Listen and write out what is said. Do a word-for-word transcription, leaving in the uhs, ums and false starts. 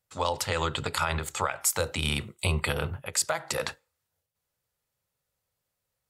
well tailored to the kind of threats that the Inca expected.